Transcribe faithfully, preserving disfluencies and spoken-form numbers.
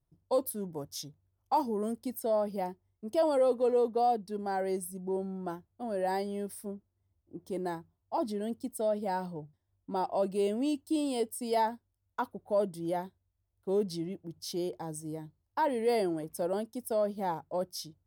Otu ụbọchị, ọ hụrụ nkịta ọhịa nke nwere ogologo ọdụ mara ezigbo mma. O nwere anya ụfụ nke na ọ jụrụ nkịta ọhịa ahụ ma ọ ga-enwe ike inyetụ ya akụkụ ọdụ ya ka o jiri kpuchie azụ ya. Arịrịọ enwe tọrọ nkịta ọhịa a ọchị.